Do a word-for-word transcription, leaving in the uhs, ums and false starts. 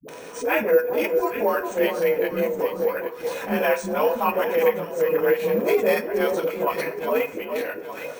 Standard input port facing the input port, and there's no complicated configuration needed due to the plug-and-play feature.